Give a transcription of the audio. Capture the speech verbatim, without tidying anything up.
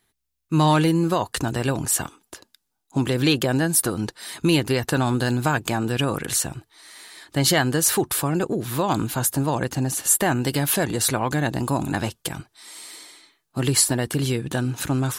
Malin vaknade långsamt. Hon blev liggande en stund, medveten om den vaggande rörelsen. Den kändes fortfarande ovan fast den varit hennes ständiga följeslagare den gångna veckan. Och lyssnade till ljuden från maskinen.